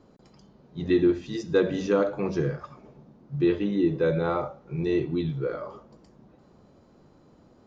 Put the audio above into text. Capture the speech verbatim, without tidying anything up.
Il est le fils d'Abijah Conger Berry et d'Anna née Wilber.